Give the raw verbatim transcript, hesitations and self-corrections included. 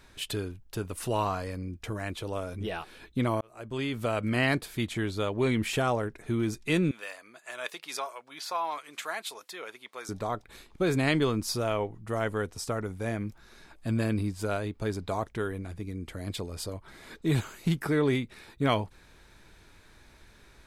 to to The Fly and Tarantula. And, yeah. You know, I believe uh, Mant features uh, William Schallert, who is in them. And I think he's we saw in Tarantula, too. I think he plays a doctor. He plays an ambulance uh, driver at the start of them. And then he's uh, he plays a doctor in, I think, in Tarantula. So, you know, he clearly, you know,